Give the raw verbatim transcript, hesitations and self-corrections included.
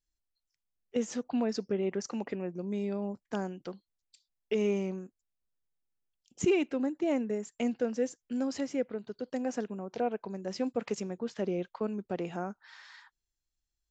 Eso como de superhéroes como que no es lo mío tanto. Em, sí, tú me entiendes. Entonces, no sé si de pronto tú tengas alguna otra recomendación, porque sí me gustaría ir con mi pareja